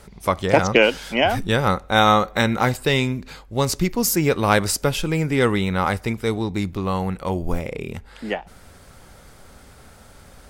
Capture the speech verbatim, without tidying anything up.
Fuck yeah. That's good. Yeah. Yeah. Uh, and I think once people see it live, especially in the arena, I think they will be blown away. Yeah.